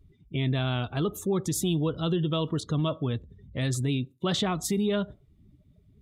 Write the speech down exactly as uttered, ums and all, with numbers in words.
And uh, I look forward to seeing what other developers come up with as they flesh out Cydia.